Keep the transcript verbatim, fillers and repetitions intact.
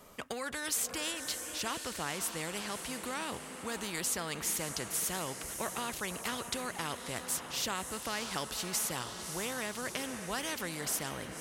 Order a stage. Shopify's there to help you grow. Whether you're selling scented soap or offering outdoor outfits, Shopify helps you sell wherever and whatever you're selling.